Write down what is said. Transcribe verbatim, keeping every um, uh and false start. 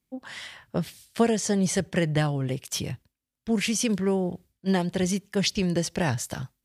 fără să ni se predea o lecție. Pur și simplu ne-am trezit că știm despre asta.